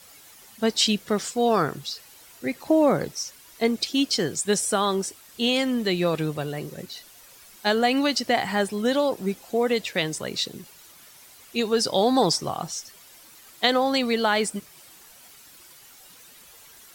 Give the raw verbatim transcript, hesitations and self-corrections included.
But she performs, records, and teaches the songs in the Yoruba language, a language that has little recorded translation. It was almost lost, and only relies